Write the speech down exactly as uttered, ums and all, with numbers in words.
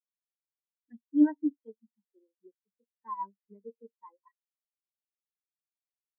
Mae sgil-effeithiau cyffredin yn cynnwys diffyg sel, negeseuthau ac ysglyfaenau.